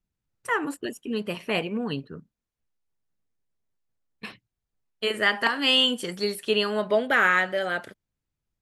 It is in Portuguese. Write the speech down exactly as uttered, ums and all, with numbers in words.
Sabe umas coisas que não interferem muito? Exatamente. Eles queriam uma bombada lá.